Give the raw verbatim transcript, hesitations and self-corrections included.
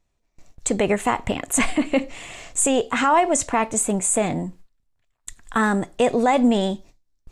to bigger fat pants. See, how I was practicing sin, um, it led me